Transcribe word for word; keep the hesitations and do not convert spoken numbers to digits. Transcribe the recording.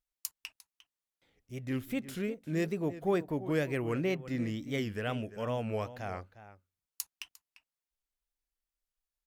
Idul Fitri nĩ thigũkũ ĩkũngũyagĩrwo nĩ ndini ya Ithĩramu oro mwaka.